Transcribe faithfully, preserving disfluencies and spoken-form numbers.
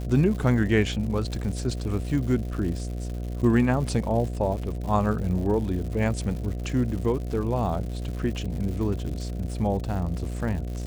The new congregation was to consist of a few good priests, who, renouncing all thought of honor and worldly advancement, were to devote their lives to preaching in the villages and small towns of France.